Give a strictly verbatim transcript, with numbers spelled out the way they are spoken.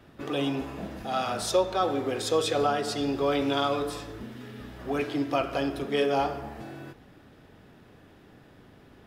Playing uh, soccer, we were socializing, going out, working part-time together.